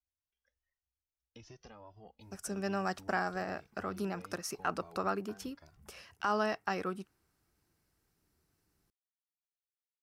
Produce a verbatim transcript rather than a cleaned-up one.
chcem venovať práve rodinám, ktoré si adoptovali deti, ale aj rodičom,